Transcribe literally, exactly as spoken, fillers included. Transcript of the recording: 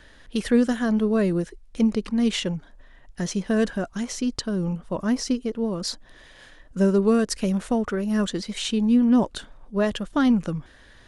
He threw the hand away with indignation as he heard her icy tone, for icy it was, though the words came faltering out as if she knew not where to find them.